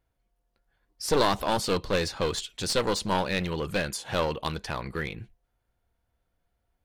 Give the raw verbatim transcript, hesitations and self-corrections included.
Silloth also plays host to several small annual events held on the town green.